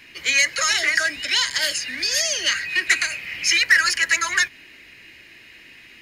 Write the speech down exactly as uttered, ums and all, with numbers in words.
¿Y entonces? La encontré, es mía. Sí, pero es que tengo una...